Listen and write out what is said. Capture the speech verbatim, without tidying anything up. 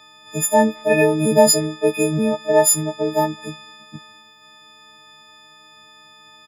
Están reunidas en un pequeño racimo colgante.